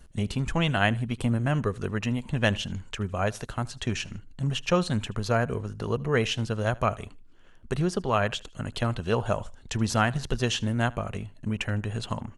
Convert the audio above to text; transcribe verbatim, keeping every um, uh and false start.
In eighteen twenty-nine, he became a member of the Virginia Convention to revise the Constitution and was chosen to preside over the deliberations of that body, but he was obliged, on account of ill health, to resign his position in that body and return to his home.